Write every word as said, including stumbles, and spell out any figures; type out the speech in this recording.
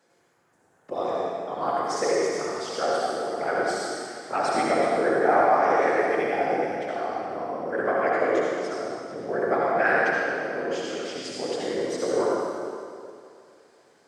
But I'm not going to say it's not stressful. Like I was, last week I was worried about my getting out of the job. You know, I'm worried about my coaches. I'm worried about my manager. I wish she sports team would still work.